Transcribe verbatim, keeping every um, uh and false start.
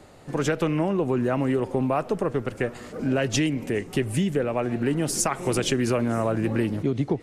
Il progetto non lo vogliamo, io lo combatto proprio perché la gente che vive la Valle di Blegno sa cosa c'è bisogno nella Valle di Blegno. Io dico